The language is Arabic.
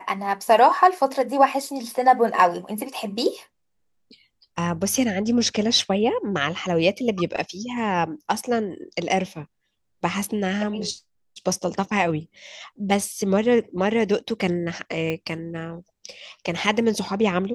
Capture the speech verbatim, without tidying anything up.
انا بصراحه الفتره دي وحشني السينابون قوي، وانتي بتحبيه؟ آه بصي، انا عندي مشكله شويه مع الحلويات اللي بيبقى فيها اصلا القرفه. بحس انها مش مش بستلطفها قوي. بس مره مره دقته كان آه كان كان حد من صحابي عامله.